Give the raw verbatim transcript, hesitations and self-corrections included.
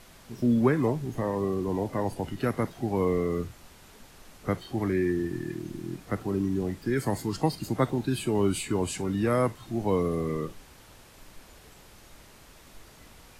Ouais, non, enfin, euh, non, non, pas, enfin, en tout cas, pas pour, euh, pas pour les, pas pour les minorités. Enfin, faut, je pense qu'il faut pas compter sur, sur, sur l'I A pour, euh,